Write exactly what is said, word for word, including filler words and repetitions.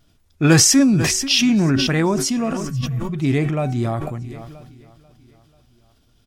Lăsând cinul preoților, duc direct la diaconi.